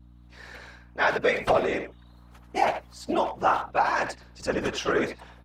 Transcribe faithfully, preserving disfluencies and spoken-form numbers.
Now the beat volume, yeah, it's not that bad, to tell you the truth.